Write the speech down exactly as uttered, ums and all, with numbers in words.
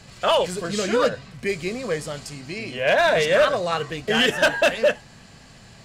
Oh, for you know, sure. You look big anyways on T V. Yeah, There's yeah. not a lot of big guys yeah. in the game.